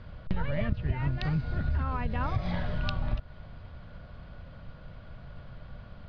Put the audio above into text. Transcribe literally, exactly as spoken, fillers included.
Never answer you. Oh, I don't?